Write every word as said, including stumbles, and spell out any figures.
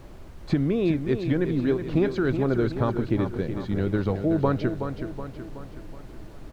To me, to me it's going to be real. Cancer is one of those complicated things. You know, there's a whole bunch of